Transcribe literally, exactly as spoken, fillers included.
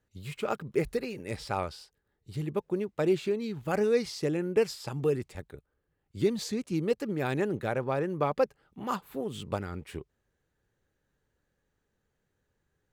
یہ چھ اکھ بہترین احساس ییٚلہ بہٕ کنہ پریشانی ورٲے سلنڈر سنبٲلتھ ہیکہٕ، ییٚمہ سۭتۍ یہ مےٚ تہٕ میانین گر والین باپت محفوظ بنان چھ۔